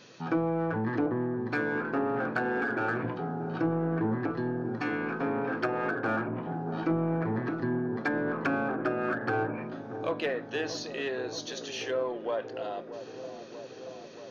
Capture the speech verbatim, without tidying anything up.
Okay, this is just to show what um,